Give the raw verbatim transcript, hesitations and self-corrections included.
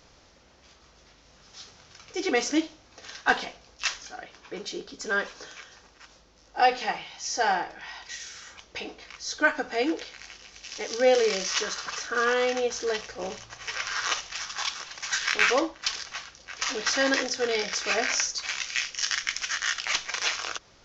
Did you miss me? Okay, sorry, being cheeky tonight. Okay, so pink, scrap of pink. It really is just the tiniest little bubble. We turn it into an air twist.